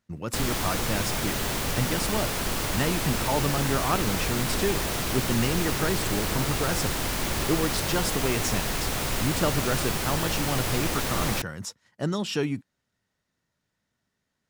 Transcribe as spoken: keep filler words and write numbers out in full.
What's in Your Podcast queue. And guess what? Now you can call them on your auto insurance too with the Name Your Price tool from Progressive. It works just the way it sounds. You tell Progressive how much you want to pay for car insurance, and they'll show you